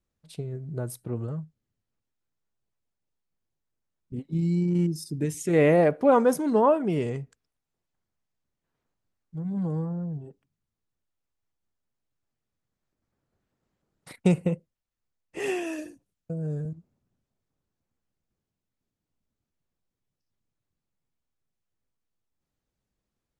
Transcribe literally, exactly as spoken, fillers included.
Tinha dado esse problema. Isso, D C E. Pô, é o mesmo nome. Mesmo nome. É.